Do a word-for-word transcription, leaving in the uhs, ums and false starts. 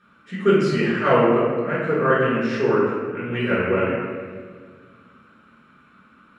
She couldn't see how, but I cut arguments short, and we had a wedding.